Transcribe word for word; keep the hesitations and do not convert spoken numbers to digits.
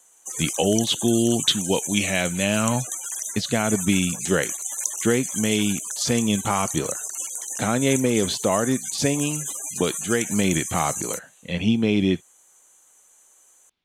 the old school to what we have now, it's got to be Drake. Drake made singing popular. Kanye may have started singing, but Drake made it popular, and he made it